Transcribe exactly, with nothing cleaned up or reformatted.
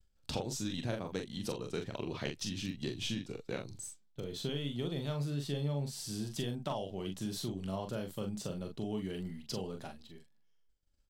同时以太坊被移走的这条路还继续延续着这样子。对，所以有点像是先用时间倒回之术，然后再分成了多元宇宙的感觉。